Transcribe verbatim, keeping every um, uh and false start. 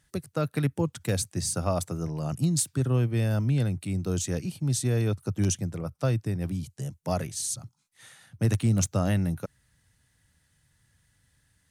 Spektaakkeli-podcastissa haastatellaan inspiroivia ja mielenkiintoisia ihmisiä, jotka työskentelevät taiteen ja viihteen parissa. Meitä kiinnostaa ennen kaikkea